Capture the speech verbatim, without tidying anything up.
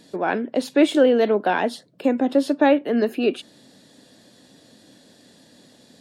Everyone, especially little guys, can participate in the future.